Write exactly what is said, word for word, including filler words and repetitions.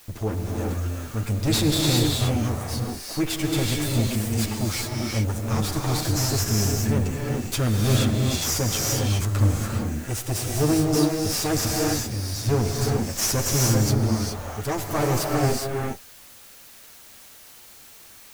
Important than ever. When conditions change around us, quick strategic thinking is crucial, and with obstacles consistently impending, determination is essential in overcoming. It's this willingness, decisiveness, and resilience that sets me apart. Without fighting spirit,